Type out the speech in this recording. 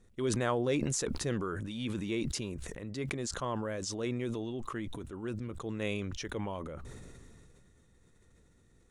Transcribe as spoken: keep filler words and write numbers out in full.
It was now late in September, the eve of the eighteenth, and Dick and his comrades lay near the little creek with the rhythmical name Chickamauga.